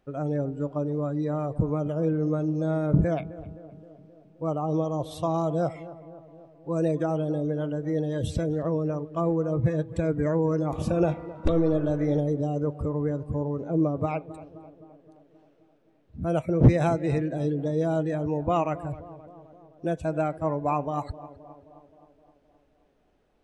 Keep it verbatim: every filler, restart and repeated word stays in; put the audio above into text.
أن يرزقني وإياكم العلم النافع والعمل الصالح، وأن يجعلنا من الذين يستمعون القول فيتبعون أحسنه، ومن الذين إذا ذكروا يذكرون. أما بعد، فنحن في هذه الليالي المباركة نتذاكر بعض